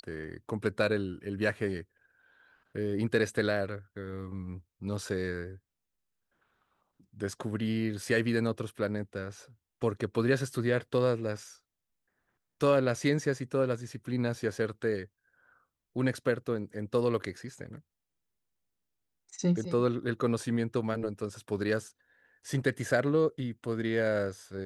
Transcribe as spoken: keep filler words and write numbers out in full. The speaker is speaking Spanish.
este, completar el, el viaje eh, interestelar, um, no sé, descubrir si hay vida en otros planetas, porque podrías estudiar todas las, todas las ciencias y todas las disciplinas y hacerte un experto en, en todo lo que existe, ¿no? Sí, En sí. todo el, el conocimiento humano, entonces podrías sintetizarlo y podrías